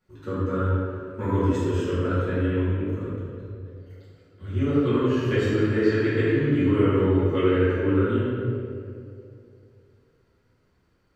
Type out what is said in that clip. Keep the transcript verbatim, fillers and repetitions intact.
több magabiztosabbá tenni magunkat. A hivatalos, feszült helyzeteket mindig olyan dolgokkal lehet oldani,